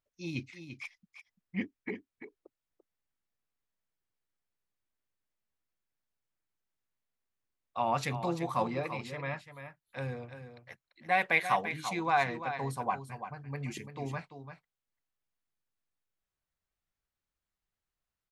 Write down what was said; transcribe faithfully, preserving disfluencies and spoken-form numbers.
อีอีอ๋อเฉิงตูภูเขาเยอะนี่ใช่ไหมใช่ไหมเออได้ไปเขาที่ชื่อว่าประตูสวรรค์มันมันอยู่เฉิงตูไหม